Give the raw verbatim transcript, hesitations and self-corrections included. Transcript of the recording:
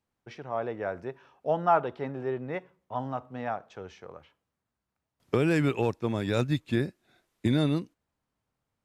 hale geldi. Onlar da kendilerini anlatmaya çalışıyorlar. Öyle bir ortama geldik ki inanın